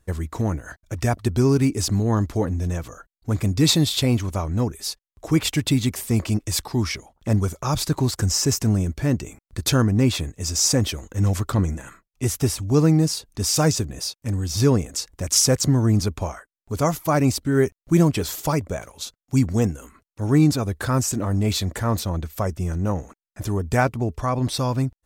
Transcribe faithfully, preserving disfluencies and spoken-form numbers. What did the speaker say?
every corner, adaptability is more important than ever. When conditions change without notice, quick strategic thinking is crucial. And with obstacles consistently impending, determination is essential in overcoming them. It's this willingness, decisiveness, and resilience that sets Marines apart. With our fighting spirit, we don't just fight battles, we win them. Marines are the constant our nation counts on to fight the unknown. And through adaptable problem solving,